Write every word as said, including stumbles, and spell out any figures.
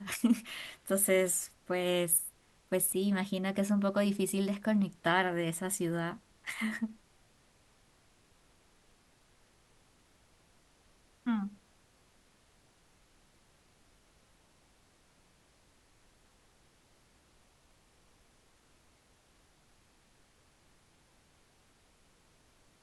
Entonces, pues, pues sí, imagino que es un poco difícil desconectar de esa ciudad. Mm.